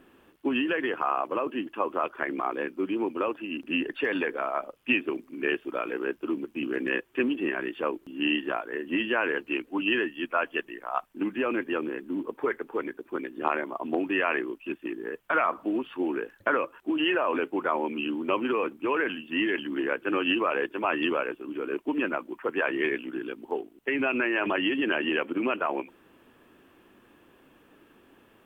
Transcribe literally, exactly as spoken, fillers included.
ကိုကြီးလိုက်တဲ့ဟာဘယ်လောက်ထိထောက်ထားခိုင်မာလဲသူဒီမို့ဘယ်လောက်ထိဒီအချက်လက်ကပြည့်စုံလဲဆိုတာလည်းပဲသူတို့မသိပဲနဲ့သင်မိထင်ရတွေလျှောက်ရေးကြတယ်ရေးကြတဲ့အပြင်ကိုရေးတဲ့ရေးသားချက်တွေဟာလူတစ်ယောက်နဲ့တစ်ယောက်နဲ့လူအဖွဲ့တစ်ဖွဲ့နဲ့တစ်ဖွဲ့နဲ့ကြားထဲမှာအမုန်းတရားတွေကိုဖြစ်စေတယ်အဲ့ဒါပိုးဆိုးတယ်အဲ့တော့ကိုရေးတာကိုလည်းကိုတောင်းဝမယူဘူးနောက်ပြီးတော့ပြောတဲ့လူရေးတဲ့လူတွေကကျွန်တော်ရေးပါတယ်ကျွန်မရေးပါတယ်ဆိုပြီးတော့လေကိုမျက်နှာကိုထွက်ပြရေးတဲ့လူတွေလည်းမဟုတ်ဘူးအိမ်သားနိုင်ငံမှာရေးချင်တာရေးတာဘယ်သူမှတောင်းဝ